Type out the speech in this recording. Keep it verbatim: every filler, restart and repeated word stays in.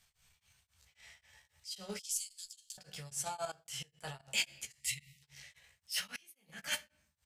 消費税なかった時はさ、って言ったら、えって言って、消費税なかっ